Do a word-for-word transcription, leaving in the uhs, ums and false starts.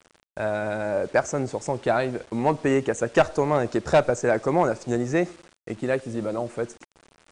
euh, personne sur cent qui arrive au moment de payer, qui a sa carte en main et qui est prêt à passer la commande, à finaliser, et qui là qui se dit bah non en fait